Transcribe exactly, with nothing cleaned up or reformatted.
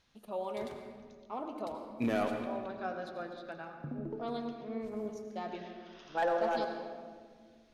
Co-owner? I want to be co-owner. No. Oh my god, that's why I just got out. Merlin, mm, I'm gonna stab you. Right on. That's it.